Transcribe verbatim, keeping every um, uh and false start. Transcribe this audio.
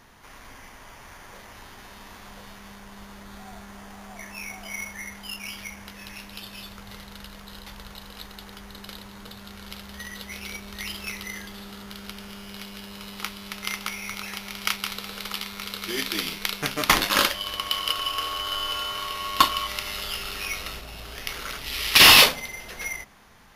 Juicy.